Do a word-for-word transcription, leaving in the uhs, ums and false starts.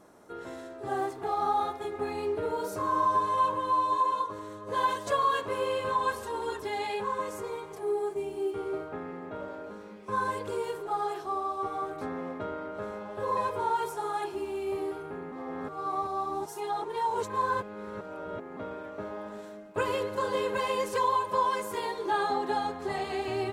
Let nothing bring you sorrow, let joy be yours today. I sing to thee, I give my heart, your voice I hear. Gratefully raise your voice in loud acclaim.